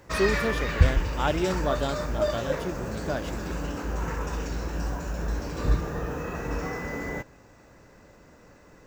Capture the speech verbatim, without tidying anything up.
चवथ्या शेंकड्यांत आर्यन वादांत नातालांची भुमिका आशिल्ली.